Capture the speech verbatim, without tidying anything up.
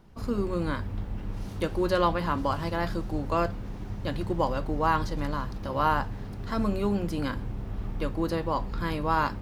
คือมึงอะเดี๋ยวกูจะลองไปถามบอสให้ก็ได้คือกูก็อย่างที่กูบอกไว้กูว่างใช่ไหมล่ะแต่ว่าถ้ามึงยุ่งจริงๆอะเดี๋ยวกูจะไปบอกให้ว่า